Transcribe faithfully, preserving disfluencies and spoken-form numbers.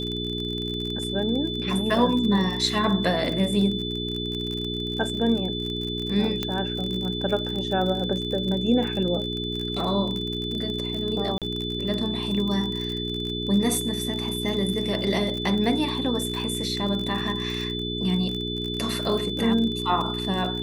اسبانيا جميلة حاساهم اسبانيا. شعب لذيذ. اسبانيا لا مم. مش عارفة ما اتطرقتش شعبها بس مدينة حلوة. اه بجد حلوين اه أوي، بلادهم حلوة والناس نفسها تحسها لذيذة. ال- ألمانيا حلوة بس بحس الشعب بتاعها يعني طف قوي في التعامل، أمم، صعب،